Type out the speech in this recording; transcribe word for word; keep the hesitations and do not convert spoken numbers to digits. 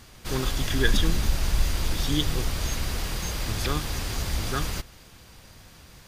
pour l'articulation, ceci, hop, comme ça, comme ça.